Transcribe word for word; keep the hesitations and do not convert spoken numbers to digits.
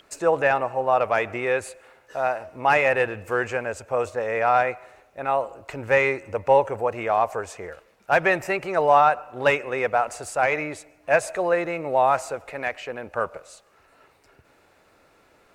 Still down a whole lot of ideas, uh, my edited version as opposed to A I, and I'll convey the bulk of what he offers here. I've been thinking a lot lately about society's escalating loss of connection and purpose.